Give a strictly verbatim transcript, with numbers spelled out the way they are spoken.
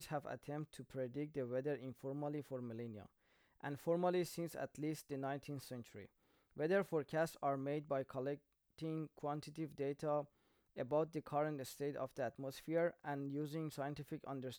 have attempted to predict the weather informally for millennia, and formally since at least the nineteenth century. Weather forecasts are made by collecting quantitative data about the current state of the atmosphere and using scientific understanding